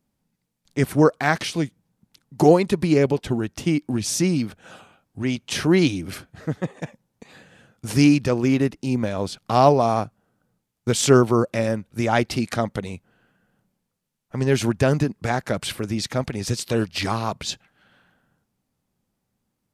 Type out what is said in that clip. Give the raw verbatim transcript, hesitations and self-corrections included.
if we're actually going to be able to rete- receive, retrieve the deleted emails, a la the server and the I T company. I mean, there's redundant backups for these companies. It's their jobs.